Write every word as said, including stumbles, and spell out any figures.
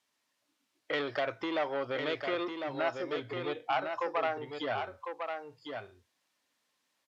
El cartílago de Meckel nace del primer arco branquial.